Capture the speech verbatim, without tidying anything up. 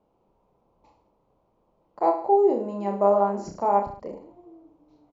какой у меня баланс карты